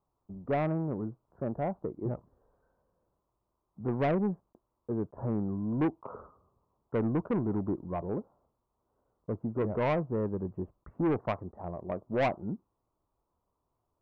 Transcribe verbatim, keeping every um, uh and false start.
gunning. It was fantastic. Yep. The Raiders as a team look, they look a little bit rudderless. Like, you've got yep. guys there that are just pure fucking talent, like Whiten.